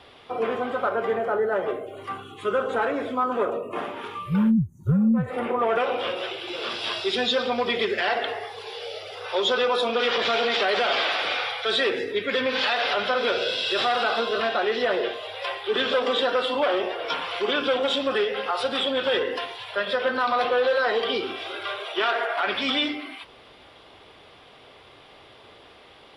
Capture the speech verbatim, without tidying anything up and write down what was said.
पोलिसांच्या ताब्यात देण्यात आलेला आहे. सदर चारही इसमांवर price control order, essential commodities act, औषधे व सौंदर्य प्रसाधने कायदा तसेच इपिडेमिक ऍक्ट अंतर्गत एफ आय आर दाखल करण्यात आलेली आहे. पुढील चौकशी आता सुरू आहे. पुढील चौकशीमध्ये असं दिसून येत आहे, त्यांच्याकडनं आम्हाला कळलेलं आहे की या आणखीही